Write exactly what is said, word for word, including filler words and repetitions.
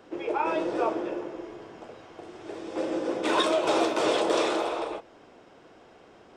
Behind something.